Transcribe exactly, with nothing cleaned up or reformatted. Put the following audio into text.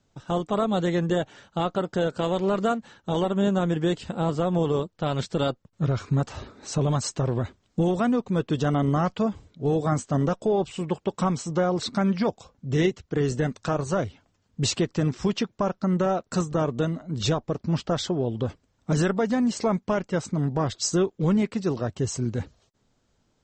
Halparama degende akırkı kavarlardan alar menen Amirbek Azam ulu tanıştırat. Rahmat, salamatsızlarba. Oğan hökümeti jana NATO Oğanstanda koopsuzduktu kamsızday alışkan jok, deyt prezident Karzay. Bişkekten Fuçik parkında kızdardın japırtmıştaşı oldu. Azerbaycan İslam Partiyasının başçısı on iki yılga kesildi.